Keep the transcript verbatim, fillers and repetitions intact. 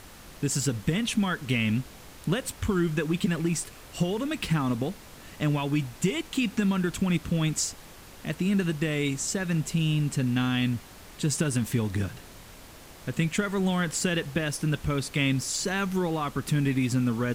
This is a benchmark game. Let's prove that we can at least hold them accountable. And while we did keep them under twenty points, at the end of the day, seventeen to nine just doesn't feel good. I think Trevor Lawrence said it best in the postgame. Several opportunities in the red